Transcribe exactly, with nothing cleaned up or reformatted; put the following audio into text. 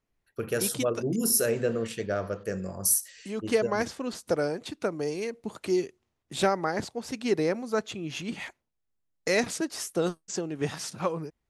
porque a E que, sua ta- luz ainda não chegava até nós. e o que é Então, mais frustrante também é porque jamais conseguiremos atingir essa distância universal, né?